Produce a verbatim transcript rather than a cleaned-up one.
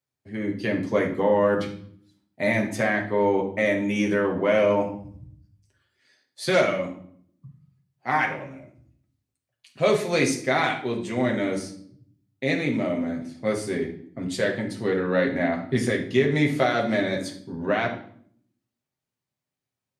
who can play guard and tackle and neither well. So, I don't know. Hopefully Scott will join us any moment. Let's see. I'm checking Twitter right now. He said, give me five minutes. Wrap